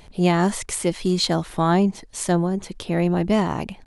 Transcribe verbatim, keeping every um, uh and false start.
He asks if he shall find someone to carry my bag.